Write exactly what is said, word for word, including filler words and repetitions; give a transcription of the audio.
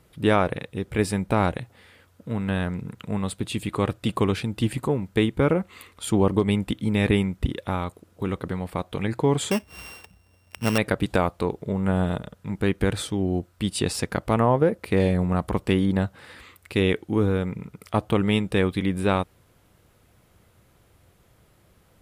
studiare e presentare un, uno specifico articolo scientifico, un paper su argomenti inerenti a quello che abbiamo fatto nel corso. A me è capitato un, un paper su P C S K nove, che è una proteina che uh, attualmente è utilizzata